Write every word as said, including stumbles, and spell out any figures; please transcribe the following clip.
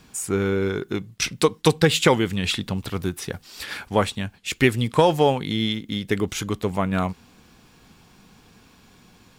To, to teściowie wnieśli tą tradycję właśnie śpiewnikową i, i tego przygotowania